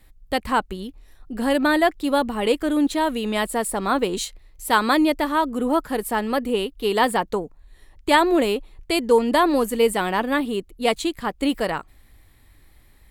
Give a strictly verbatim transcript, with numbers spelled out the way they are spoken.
तथापि, घरमालक किंवा भाडेकरूंच्या विम्याचा समावेश सामान्यतः गृहखर्चांमध्ये केला जातो, त्यामुळे ते दोनदा मोजले जाणार नाहीत याची खात्री करा.